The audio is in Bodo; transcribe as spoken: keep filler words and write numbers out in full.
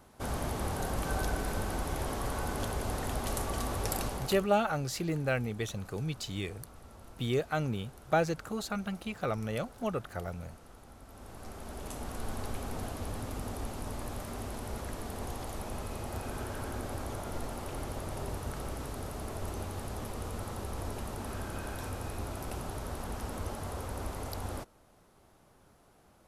जेब्ला आं सिलिन्डारनि बेसेनखौ मिथियो, बियो आंनि बाजेटखौ सानथांखि खालामनायाव मदद खालामो।